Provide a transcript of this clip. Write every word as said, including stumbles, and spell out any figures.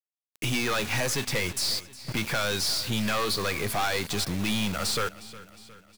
he like hesitates because he knows that, like, if I just lean a certain